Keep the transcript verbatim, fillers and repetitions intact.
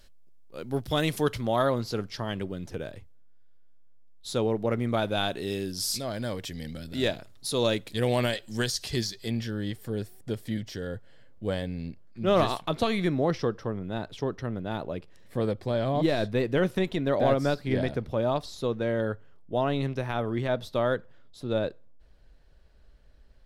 we're planning for tomorrow instead of trying to win today. So what, what I mean by that is... No, I know what you mean by that. Yeah. So, like... You don't want to risk his injury for the future when... No, no, I'm talking even more short-term than that. Short-term than that. Like for the playoffs? Yeah, they, they're thinking they're That's, automatically going to yeah. make the playoffs, so they're wanting him to have a rehab start so that